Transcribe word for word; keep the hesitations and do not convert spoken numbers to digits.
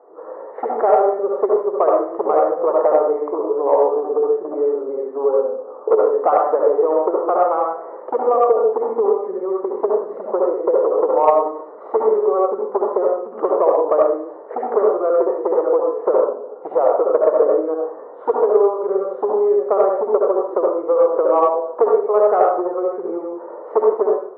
Ficaram no segundo país que mais emplacaram veículos novos nos dois primeiros meses do ano. O destaque da região foi o Paraná, que emplacou trinta e oito mil seiscentos e cinquenta e sete automóveis, seis vírgula cinco por cento do total do país, ficando na terceira posição. Já Santa Catarina superou o Rio Grande do Sul e está na quinta posição nível nacional, tendo emplacado dezoito mil seiscentos